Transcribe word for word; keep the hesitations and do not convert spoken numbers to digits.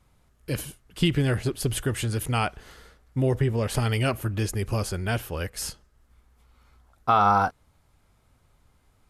if keeping their subscriptions, if not more people are signing up for Disney Plus and Netflix. Uh,